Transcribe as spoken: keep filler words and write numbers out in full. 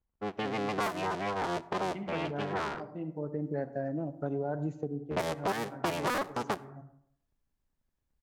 काफी इम्पोर्टेंट रहता है ना, परिवार जिस तरीके से